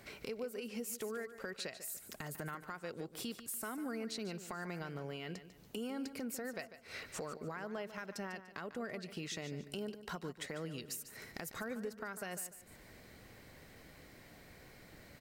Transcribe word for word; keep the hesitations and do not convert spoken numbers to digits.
It was a historic purchase, as the nonprofit will keep some ranching and farming on the land and conserve it for wildlife habitat, outdoor education, and public trail use. As part of this process,